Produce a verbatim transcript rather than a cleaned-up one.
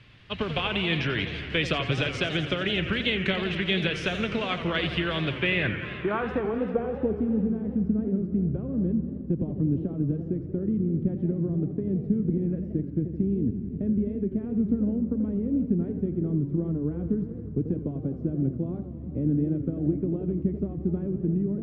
Upper body injury. Face-off is at seven thirty, and pregame coverage begins at seven o'clock right here on The Fan. The Iowa State women's basketball team is in action tonight, hosting Bellarmine. Tip-off from the Shot is at six thirty, and you can catch it over on The Fan, too, beginning at six fifteen. N B A, the Cavs return home from Miami tonight, taking on the Toronto Raptors, with tip-off at seven o'clock. And in the N F L, Week eleven kicks off tonight with the New York